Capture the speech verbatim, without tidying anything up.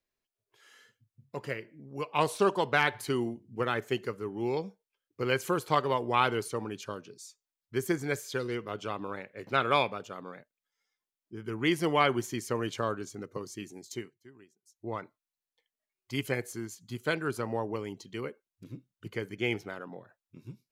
Okay, well, I'll circle back to what I think of the rule, but let's first talk about why there's so many charges. This isn't necessarily about Ja Morant. It's not at all about Ja Morant. The, the reason why we see so many charges in the postseason is two, two reasons. One, defenses, defenders are more willing to do it mm-hmm. because the games matter more. Mm-hmm.